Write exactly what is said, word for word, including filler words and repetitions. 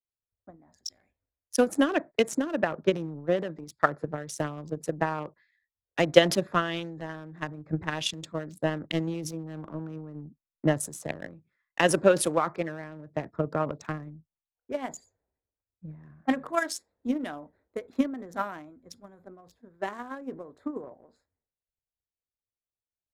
when necessary. So it's not a it's not about getting rid of these parts of ourselves. It's about identifying them, having compassion towards them, and using them only when necessary, as opposed to walking around with that cloak all the time. Yes. Yeah. And of course, you know that human design is one of the most valuable tools